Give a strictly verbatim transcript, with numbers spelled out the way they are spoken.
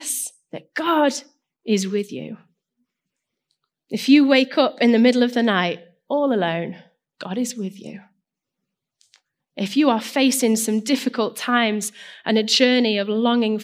that God is with you. If you wake up in the middle of the night all alone, God is with you. If you are facing some difficult times and a journey of longing